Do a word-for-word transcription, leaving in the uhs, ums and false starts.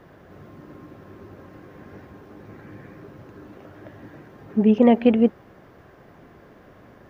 Be connected with